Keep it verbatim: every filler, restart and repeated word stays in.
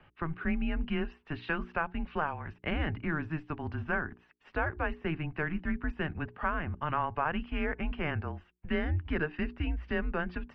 From premium gifts to show-stopping flowers and irresistible desserts, start by saving thirty-three percent with Prime on all body care and candles. Then get a fifteen-stem bunch of